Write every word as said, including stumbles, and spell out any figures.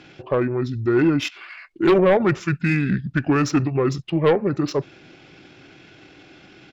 aí umas ideias. Eu realmente fui te, te conhecendo mais e tu realmente essa